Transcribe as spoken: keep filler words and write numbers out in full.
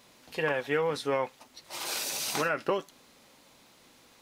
G'day viewers, well when I built